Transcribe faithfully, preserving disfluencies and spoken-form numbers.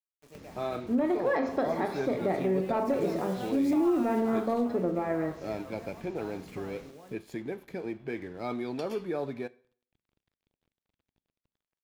Um, Medical experts have said that the Republic is extremely vulnerable to the virus. Um, got that pin that runs through it. It's significantly bigger. Um, you'll never be able to get